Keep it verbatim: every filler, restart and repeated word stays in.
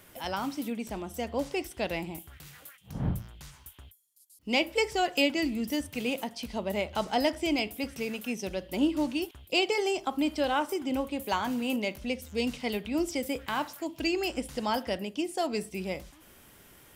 Alarm से जुड़ी समस्या को फिक्स कर रहे हैं। नेटफ्लिक्स और एयरटेल यूजर्स के लिए अच्छी खबर है, अब अलग से नेटफ्लिक्स लेने की जरूरत नहीं होगी। एयरटेल ने अपने चौरासी दिनों के प्लान में नेटफ्लिक्स, विंक, हेलो ट्यून्स जैसे ऐप्स को फ्री में इस्तेमाल करने की सर्विस दी है।